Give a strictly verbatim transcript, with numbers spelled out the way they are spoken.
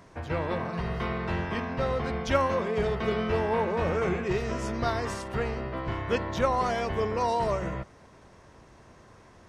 Joy, you know the joy of the Lord is my strength, the joy of the Lord